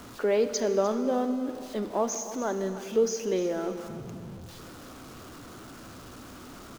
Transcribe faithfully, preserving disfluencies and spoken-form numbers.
Greater London, im Osten an den Fluss Lear.